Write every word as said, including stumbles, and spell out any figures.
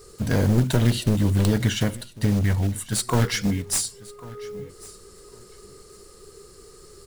der mütterlichen Juweliergeschäfte den Beruf des Goldschmieds.